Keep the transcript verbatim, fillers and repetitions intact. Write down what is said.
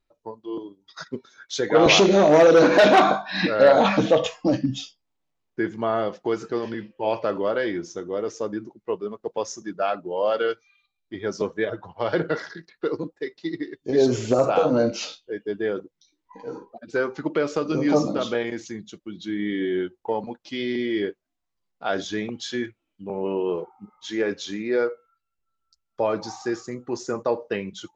quando chegar quando lá. Chega a hora, né? É, é, exatamente. Teve uma coisa que eu não me importo agora, é isso. Agora eu só lido com o problema que eu posso lidar agora e resolver agora, para eu não ter que... Exatamente. Tá entendendo? Mas eu fico pensando Exatamente. nisso também, assim, tipo de como que a gente, no dia a dia, pode ser cem por cento autêntico.